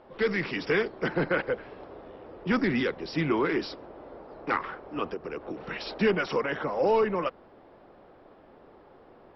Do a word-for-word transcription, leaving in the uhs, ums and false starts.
¿Qué dijiste? Yo diría que sí lo es. Ah, no te preocupes. Tienes oreja hoy, no la...